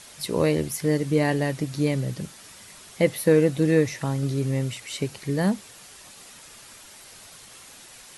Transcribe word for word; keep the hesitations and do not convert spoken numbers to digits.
Hiç o elbiseleri bir yerlerde giyemedim. Hepsi öyle duruyor şu an giyilmemiş bir şekilde.